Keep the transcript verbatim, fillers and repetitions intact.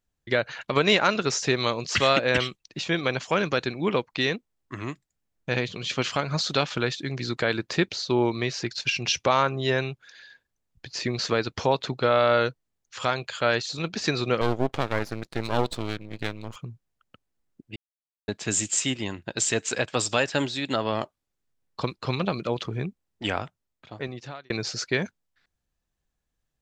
Egal. Aber nee, anderes Thema. Und zwar, ähm, ich will mit meiner Freundin bald in Urlaub gehen. Mhm. Äh, ich- und ich wollte fragen, hast du da vielleicht irgendwie so geile Tipps, so mäßig zwischen Spanien, beziehungsweise Portugal, Frankreich, so ein bisschen so eine Europareise mit dem Auto würden wir gern machen. Wie mit Sizilien. Ist jetzt etwas weiter im Süden, aber Kommt, kommt man da mit Auto hin? ja, klar. In Italien ist es, gell?